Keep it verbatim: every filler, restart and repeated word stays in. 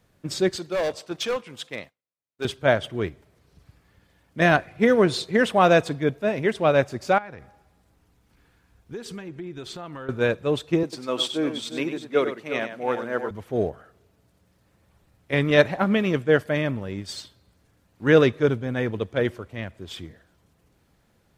and six adults to children's camp this past week. Now, here was here's why that's a good thing. Here's why that's exciting. This may be the summer that those kids and those students needed to go to camp more than ever before. And yet, how many of their families really could have been able to pay for camp this year?